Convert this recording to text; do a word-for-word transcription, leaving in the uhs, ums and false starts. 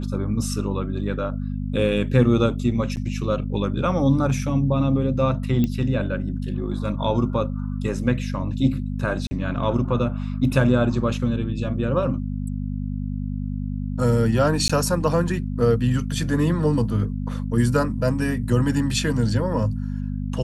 tabii Mısır olabilir ya da e, Peru'daki Machu Picchu'lar olabilir ama onlar şu an bana böyle daha tehlikeli yerler gibi geliyor. O yüzden Avrupa gezmek şu anlık ilk tercihim. Yani Avrupa'da İtalya harici başka önerebileceğim bir yer var mı? Ee, yani şahsen daha önce e, bir yurt dışı deneyimim olmadı. O yüzden ben de görmediğim bir şey önereceğim ama